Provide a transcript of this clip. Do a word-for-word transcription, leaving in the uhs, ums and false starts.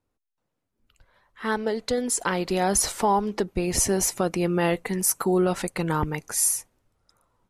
Hamilton's ideas formed the basis for the American School of Economics.